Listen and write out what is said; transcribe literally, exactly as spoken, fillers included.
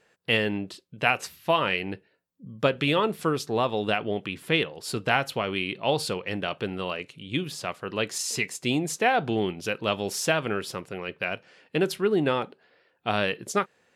and that's fine. But beyond first level, that won't be fatal. So that's why we also end up in the, like, you've suffered like sixteen stab wounds at level seven or something like that. And it's really not, uh, it's not